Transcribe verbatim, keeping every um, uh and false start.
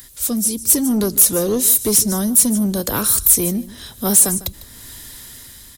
Von siebzehnhundertzwölf bis neunzehnhundertachtzehn war Sankt